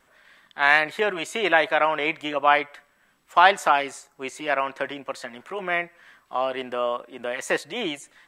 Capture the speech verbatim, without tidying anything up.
And here we see like around eight gigabyte file size, we see around thirteen percent improvement, or in the in the S S Ds